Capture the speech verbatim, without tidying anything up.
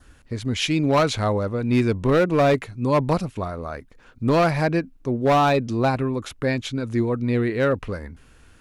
His machine was, however, neither bird-like nor butterfly-like, nor had it the wide lateral expansion of the ordinary aeroplane.